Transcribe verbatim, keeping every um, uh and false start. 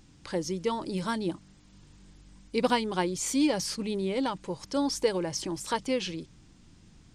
président iranien. Ebrahim Raïssi a souligné l'importance des relations stratégiques.